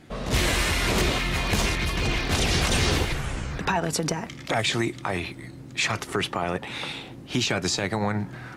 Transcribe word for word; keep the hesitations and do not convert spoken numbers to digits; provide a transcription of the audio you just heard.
The pilots are dead. Actually, I shot the first pilot. He shot the second one.